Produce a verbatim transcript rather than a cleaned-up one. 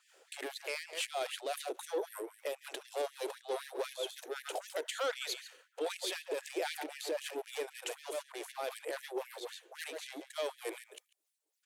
Prosecutors and judge left the courtroom and went to the hallway with Lawyer West's director attorneys. Boyd said that the afternoon session would begin at twelve forty-five and everyone was ready to go. And